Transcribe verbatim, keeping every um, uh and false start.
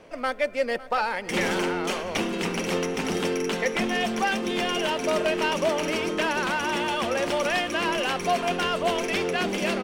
Que tiene España, que tiene España la torre más bonita, ole morena, la torre más bonita, mi